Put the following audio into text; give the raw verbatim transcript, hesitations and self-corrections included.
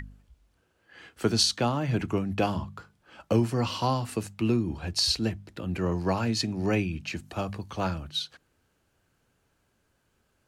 For the sky had grown dark, over a half of blue had slipped under a rising rage of purple clouds.